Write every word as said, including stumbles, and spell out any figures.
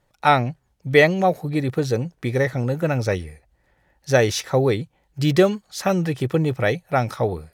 आं बेंक मावख'गिरिफोरजों बिग्रायखांनो गोनां जायो, जाय सिखावै दिदोम सानरिखिफोरनिफ्राय रां खावो।